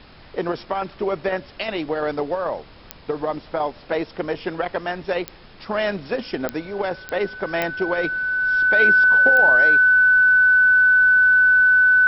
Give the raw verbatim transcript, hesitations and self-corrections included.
in response to events anywhere in the world. The Rumsfeld Space Commission recommends a transition of the U S Space Command to a Space Corps, a